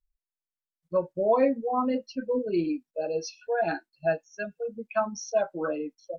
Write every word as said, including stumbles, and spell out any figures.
The boy wanted to believe that his friend had simply become separated from